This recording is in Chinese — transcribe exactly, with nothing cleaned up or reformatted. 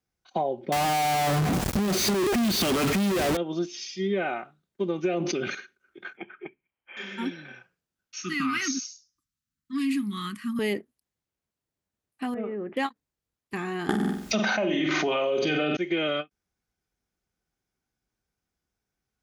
好吧，那是匕首的匕啊，那不是七啊，不能这样准。啊、是对，我也不为什么他会他会有这样答案？这太离谱了，我觉得这个。